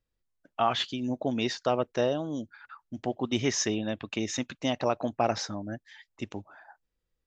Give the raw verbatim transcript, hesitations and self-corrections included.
Acho que no começo tava até um, um pouco de receio, né? Porque sempre tem aquela comparação, né? Tipo,